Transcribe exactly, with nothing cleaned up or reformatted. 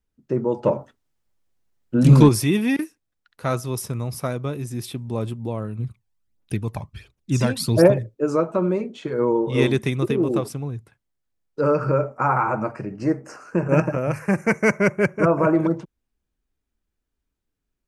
tabletop. Lindo. Inclusive, caso você não saiba, existe Bloodborne Tabletop. E Sim, Dark Souls é, também. Exatamente. Eu, e eu, ele tem no Tabletop Simulator. Uh-huh. Ah, não acredito. Uh-huh. Não, vale muito